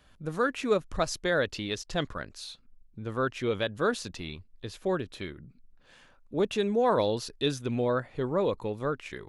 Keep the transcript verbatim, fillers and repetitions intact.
The virtue of prosperity is temperance. The virtue of adversity is fortitude. Which in morals is the more heroical virtue?